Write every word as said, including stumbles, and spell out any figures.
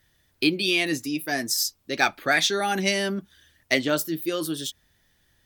Indiana's defense, they got pressure on him, and Justin Fields was just